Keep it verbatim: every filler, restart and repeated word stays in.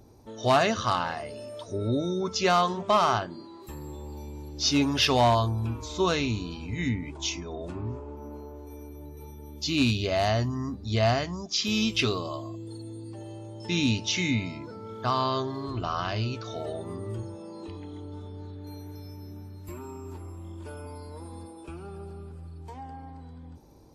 淮海图江畔，清霜岁欲穷。既言延期者，必去当来同。